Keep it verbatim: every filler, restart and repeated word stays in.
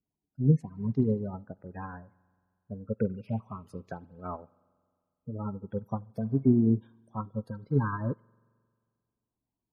มันไม่สามารถที่จะย้อนกลับไปได้มันก็เป็นแค่ความทรงจำของเราไม่ว่ามันจะเป็นความทรงจำที่ดีความทรงจำที่ร้าย